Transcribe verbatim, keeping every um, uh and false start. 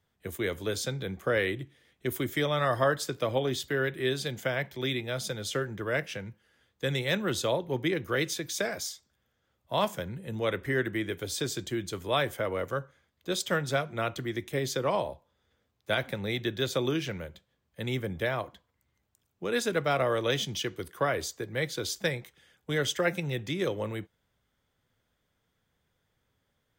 If we have listened and prayed, if we feel in our hearts that the Holy Spirit is, in fact, leading us in a certain direction, then the end result will be a great success. Often, in what appear to be the vicissitudes of life, however, this turns out not to be the case at all. That can lead to disillusionment and even doubt. What is it about our relationship with Christ that makes us think we are striking a deal when we